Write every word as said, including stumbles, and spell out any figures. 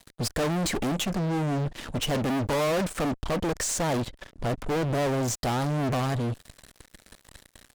was going to enter the room which had been barred from public sight by poor Bella's dying body.